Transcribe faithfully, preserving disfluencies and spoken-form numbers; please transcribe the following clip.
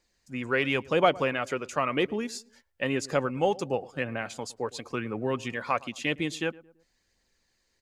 the radio play-by-play announcer of the Toronto Maple Leafs, and he has covered multiple international sports, including the World Junior Hockey Championship,